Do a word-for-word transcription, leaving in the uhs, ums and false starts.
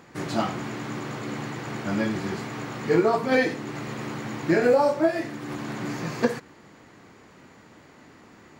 the tongue. And then he says, "Get it off me! Get it off me!"